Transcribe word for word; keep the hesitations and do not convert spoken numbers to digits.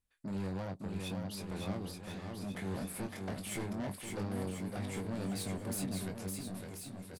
Mais euh, voilà, pour les films, c'est pas grave. Donc euh, en fait, actuellement, actuellement, actuellement, la mission est possible en fait.